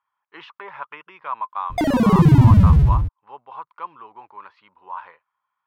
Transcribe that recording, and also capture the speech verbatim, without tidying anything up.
عشق حقیقی کا مقام جو آپ کو عطا ہوا وہ بہت کم لوگوں کو نصیب ہوا ہے۔